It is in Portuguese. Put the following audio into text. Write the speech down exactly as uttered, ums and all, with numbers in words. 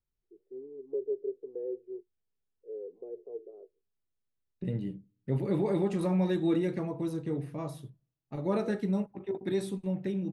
e sim manter o preço médio é, mais saudável. Entendi. Eu vou, eu vou, eu vou te usar uma alegoria que é uma coisa que eu faço. Agora até que não, porque o preço não tem